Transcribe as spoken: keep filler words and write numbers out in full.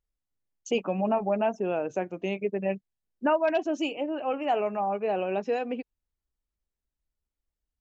Sí, como una buena ciudad, exacto. Tiene que tener. No, bueno, eso sí, eso, olvídalo, no, olvídalo. La Ciudad de México